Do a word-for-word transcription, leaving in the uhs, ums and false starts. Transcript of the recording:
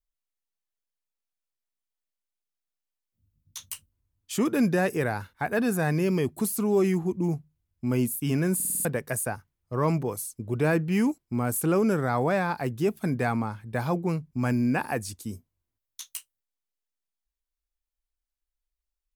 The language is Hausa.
Shuɗin da'ira haɗe da zane mai kusurwoyi huɗu mai tsinin sama da ƙasa, rhombus guda biyu masu launin rawaya a gefen dama da hagun manne a jiki.